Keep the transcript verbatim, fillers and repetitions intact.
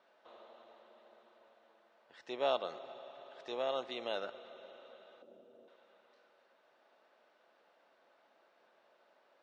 اختبارا اختبارا في ماذا؟